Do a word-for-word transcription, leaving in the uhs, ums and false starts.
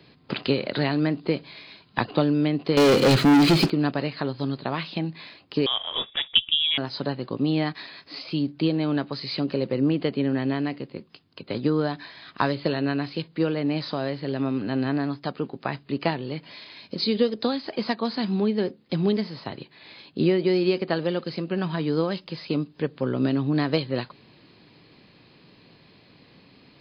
porque realmente actualmente es muy difícil que una pareja, los dos no trabajen, que a las horas de comida, si tiene una posición que le permite, tiene una nana que te, que te ayuda, a veces la nana sí es piola en eso, a veces la, la nana no está preocupada de explicarle. Entonces yo creo que toda esa, esa cosa es muy de, es muy necesaria. Y yo, yo diría que tal vez lo que siempre nos ayudó es que siempre, por lo menos una vez de las